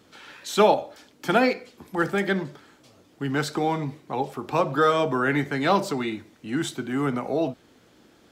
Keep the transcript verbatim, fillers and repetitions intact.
So tonight we're thinking we miss going out for pub grub or anything else that we used to do in the old